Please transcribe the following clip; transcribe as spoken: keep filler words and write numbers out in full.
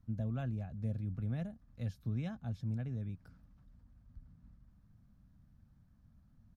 Santa Eulàlia de Riuprimer estudià al Seminari de Vic.